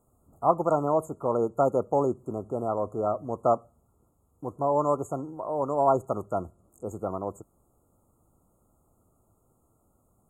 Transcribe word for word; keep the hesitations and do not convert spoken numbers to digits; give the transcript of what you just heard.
alkuperäinen otsikko oli taiteen poliittinen genealogia, mutta, mutta mä oon oikeastaan oon vaihtanut tämän esitelmän otsikon.